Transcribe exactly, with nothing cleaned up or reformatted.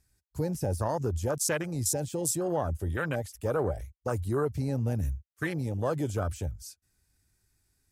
Quince has all the jet-setting essentials you'll want for your next getaway, like European linen, premium luggage options.